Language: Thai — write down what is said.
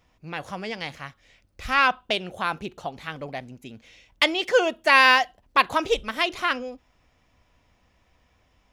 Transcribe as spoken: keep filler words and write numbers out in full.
หมายความว่ายังไงคะถ้าเป็นความผิดของทางโรงแรมจริงๆอันนี้คือจะปัดความผิดมาให้ทาง